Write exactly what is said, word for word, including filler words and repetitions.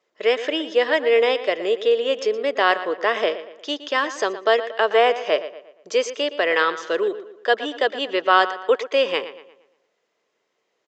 Referee यह निर्णय करने के लिए जिम्मेदार होता है कि क्या संपर्क अवैध है, जिसके परिणामस्वरूप कभी कभी विवाद उठते हैं।